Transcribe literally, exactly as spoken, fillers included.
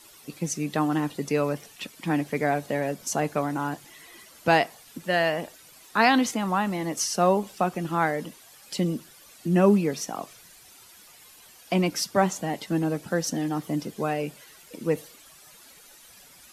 because you don't want to have to deal with tr- trying to figure out if they're a psycho or not. But the I understand why, man. It's so fucking hard to n- know yourself and express that to another person in an authentic way with